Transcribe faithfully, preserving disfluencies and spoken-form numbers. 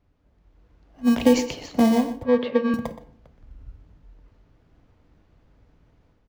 Английские слова по учебнику.